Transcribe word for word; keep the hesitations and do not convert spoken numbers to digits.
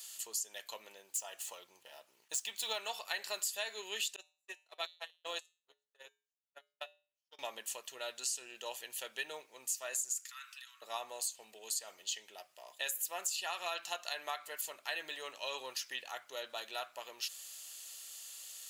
Infos in der kommenden Zeit folgen werden. Es gibt sogar noch ein Transfergerücht, das ist jetzt aber kein neues Gerücht, schon mal mit Fortuna Düsseldorf in Verbindung, und zwar ist es Grant Leon Ramos von Borussia Mönchengladbach. Er ist zwanzig Jahre alt, hat einen Marktwert von eine Million Euro und spielt aktuell bei Gladbach im